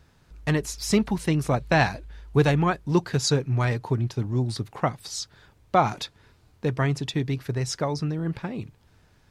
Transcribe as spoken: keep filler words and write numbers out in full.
And it's simple things like that, where they might look a certain way according to the rules of Crufts, but their brains are too big for their skulls and they're in pain.